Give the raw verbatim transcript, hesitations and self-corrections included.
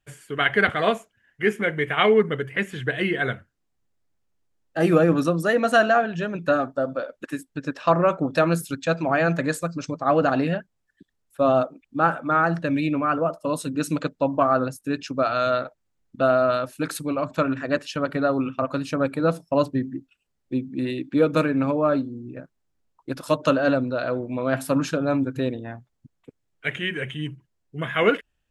بس وبعد كده خلاص جسمك بيتعود، ما بتحسش باي الم. ايوه ايوه بالظبط، زي مثلا لعب الجيم، انت ب- بت- بتتحرك وبتعمل استرتشات معينه انت جسمك مش متعود عليها، فمع مع التمرين ومع الوقت خلاص جسمك اتطبع على الاسترتش وبقى بقى فليكسبل اكتر للحاجات اللي شبه كده والحركات اللي شبه كده، فخلاص بي بي بي بي بيقدر ان هو ي- يتخطى الالم ده او ما ما يحصلوش الالم ده تاني يعني. اكيد اكيد. وما حاولتش